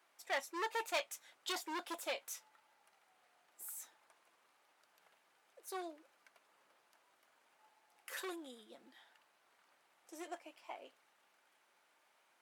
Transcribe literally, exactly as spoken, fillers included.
Stress. Look at it. Just look at it. It's, it's all clingy and... Does it look okay?